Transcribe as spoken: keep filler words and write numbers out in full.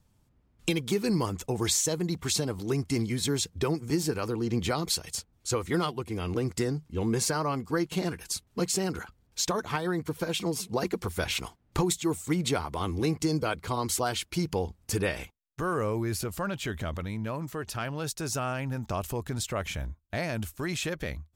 In a given month, over seventy percent of LinkedIn users don't visit other leading job sites. So if you're not looking on LinkedIn, you'll miss out on great candidates like Sandra. Start hiring professionals like a professional. Post your free job on linkedin.com slash people today. Burrow is a furniture company known for timeless design and thoughtful construction and free shipping,